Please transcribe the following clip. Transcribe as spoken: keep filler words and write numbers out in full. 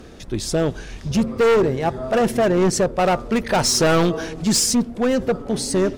instituição de terem a preferência para a aplicação de cinquenta por cento